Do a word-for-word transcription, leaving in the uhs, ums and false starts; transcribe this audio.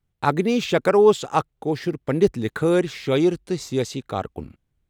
اگنی شیکر اوس اکھ کٲشُر پنڈت، لکھٲرۍ، شٲعر تہٕ سیٲسی کارکُن۔